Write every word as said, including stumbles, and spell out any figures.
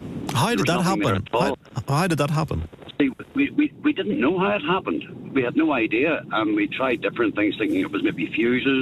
How did that happen? How, how did that happen? See, we, we, we didn't know how it happened. We had no idea, and we tried different things thinking it was maybe fuses.